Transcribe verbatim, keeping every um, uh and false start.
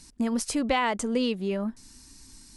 It was too bad to leave you.